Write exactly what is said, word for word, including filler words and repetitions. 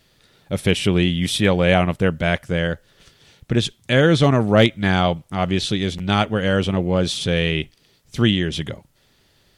officially. U C L A, I don't know if they're back there. But is Arizona right now, obviously, is not where Arizona was, say, three years ago.